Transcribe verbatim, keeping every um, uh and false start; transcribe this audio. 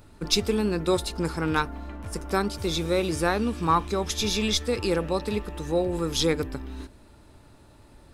Значителен недостиг на храна. Сектантите живеели заедно в малки общи жилища и работели като волове в жегата.